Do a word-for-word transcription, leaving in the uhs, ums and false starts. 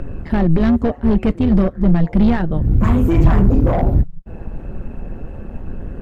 Hal Blanco, al que tildó de malcriado.